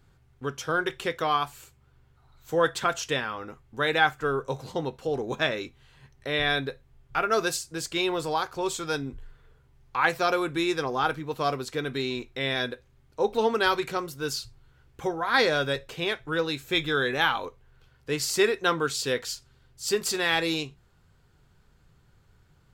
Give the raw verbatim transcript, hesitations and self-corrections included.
return to kickoff for a touchdown right after Oklahoma pulled away. And I don't know, this this game was a lot closer than I thought it would be, than a lot of people thought it was going to be. And Oklahoma now becomes this pariah that can't really figure it out. They sit at number six. Cincinnati